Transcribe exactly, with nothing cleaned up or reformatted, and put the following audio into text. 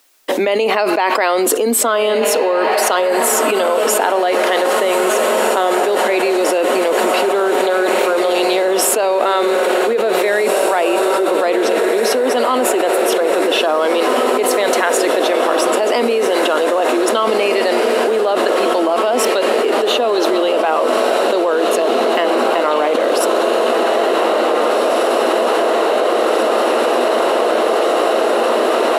Many have backgrounds in science or science, you know, satellite kind of things. Um, Bill Prady was a, you know, computer nerd for a million years. So um, we have a very bright group of writers and producers, and honestly, that's the strength of the show. I mean, it's fantastic that Jim Parsons has Emmys and Johnny Galecki was nominated, and we love that people love us, but it, the show is really about the words and, and, and our writers.